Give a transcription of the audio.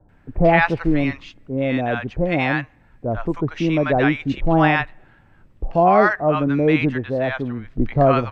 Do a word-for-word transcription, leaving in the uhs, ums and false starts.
catastrophe in, in uh, Japan, the Fukushima Daiichi plant, part of the major disaster was because of